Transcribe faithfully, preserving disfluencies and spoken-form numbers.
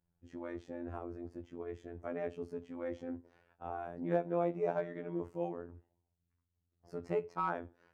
situation, housing situation, financial situation, uh, and you have no idea how you're going to move forward. So take time